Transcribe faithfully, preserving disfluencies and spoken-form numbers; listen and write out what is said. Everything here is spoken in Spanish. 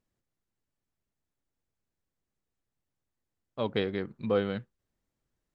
Ok, ok, voy, voy.